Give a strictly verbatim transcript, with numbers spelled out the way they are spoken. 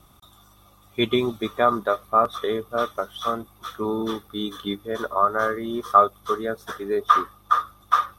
Hiddink became the first ever person to be given honorary South Korean citizenship.